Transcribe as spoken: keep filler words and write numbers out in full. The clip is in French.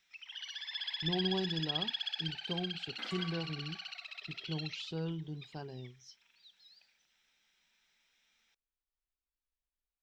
Non loin de là, il tombe sur Kimberly, qui plonge seule d'une falaise.